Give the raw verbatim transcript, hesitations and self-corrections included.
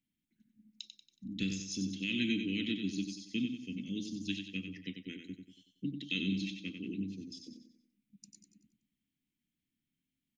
Das zentrale Gebäude besitzt fünf von außen sichtbare Stockwerke und drei unsichtbare ohne Fenster.